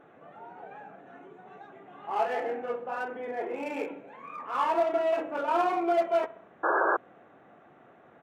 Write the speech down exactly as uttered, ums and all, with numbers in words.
अरे हिंदुस्तान भी नहीं, आलम इस्लाम में तो